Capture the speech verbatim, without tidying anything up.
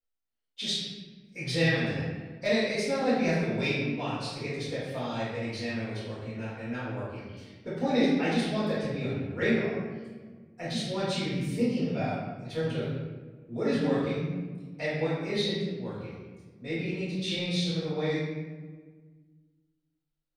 Just examine that. And it, it's not like we have to wait months to get to step five and examine what's working not, and not working. The point is, I just want that to be on your radar. I just want you to be thinking about in terms of what is working and what isn't working. Maybe you need to change some of the way